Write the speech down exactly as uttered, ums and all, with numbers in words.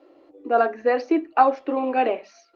de l'exèrcit austrohongarès.